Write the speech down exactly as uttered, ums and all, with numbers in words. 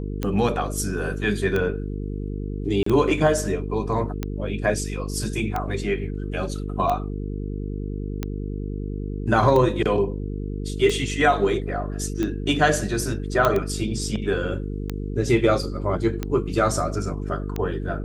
本末倒置了，就觉得你如果一开始有沟通好，或一开始有制定好那些评分标准的话，然后有也许需要微调，可是一开始就是比较有清晰的那些标准的话，就会比较少这种反馈这样。